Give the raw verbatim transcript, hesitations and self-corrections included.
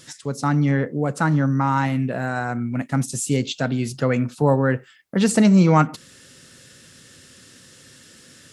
what's on your what's on your mind um, when it comes to C H Ws going forward, or just anything you want